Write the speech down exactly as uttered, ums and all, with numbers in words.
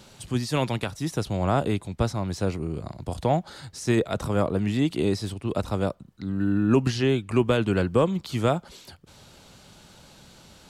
se positionne en tant qu'artiste à ce moment-là et qu'on passe un message euh, important, c'est à travers la musique et c'est surtout à travers l'objet global de l'album qui va